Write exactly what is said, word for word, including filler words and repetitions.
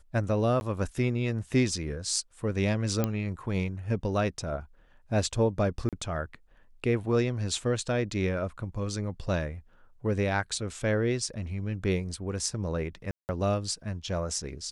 and the love of Athenian Theseus for the Amazonian queen Hippolyta, as told by Plutarch, gave William his first idea of composing a play where the acts of fairies and human beings would assimilate in their loves and jealousies.